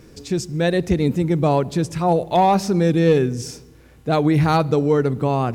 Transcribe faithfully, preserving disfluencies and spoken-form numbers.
just meditating, thinking about just how awesome it is that we have the Word of God.